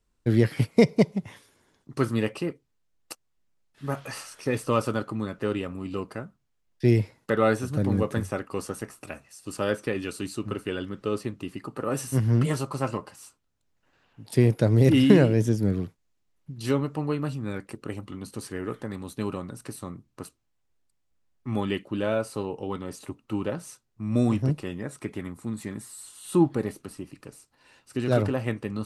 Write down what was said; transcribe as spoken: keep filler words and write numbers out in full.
el viaje. Pues mira que, va- es que esto va a sonar como una teoría muy loca, Sí, pero a veces me pongo a totalmente. pensar cosas extrañas. Tú sabes que yo soy súper fiel al método científico, pero a veces Ujú. pienso cosas locas. Sí, también a Y veces me... yo me pongo a imaginar que, por ejemplo, en nuestro cerebro tenemos neuronas que son, pues, moléculas o, o, bueno, estructuras muy Ujú. pequeñas que tienen funciones súper específicas. Es que yo creo que Claro. la gente no